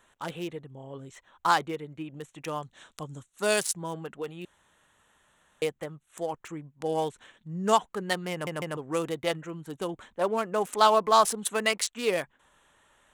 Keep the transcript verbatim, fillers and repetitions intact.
I hated him always. I did indeed, Mister John. From the first moment when he at them fortry balls, knocking them in, in, in the rhododendrons as though there weren't no flower blossoms for next year.